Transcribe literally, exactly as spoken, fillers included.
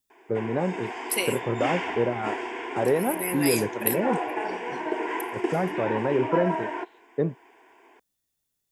predominante. ¿Te Sí, recordás? Era arena arena y y el el frente. esqueleto. Exacto, arena y el frente. En